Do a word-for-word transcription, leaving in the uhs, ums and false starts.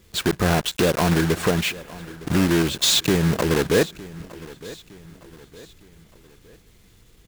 This would perhaps get under the French leader's skin a little bit.